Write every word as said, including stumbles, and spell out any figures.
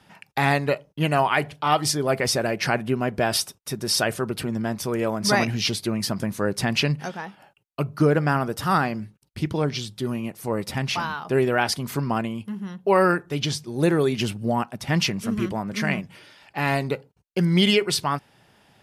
And, you know, I obviously, like I said, I try to do my best to decipher between the mentally ill and someone right. who's just doing something for attention. Okay. A good amount of the time, people are just doing it for attention. Wow. They're either asking for money mm-hmm. or they just literally just want attention from mm-hmm. people on the train. Mm-hmm. And immediate response,